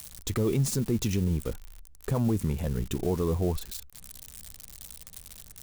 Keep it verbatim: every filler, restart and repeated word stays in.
to go instantly to Geneva. Come with me, Henry, to order the horses."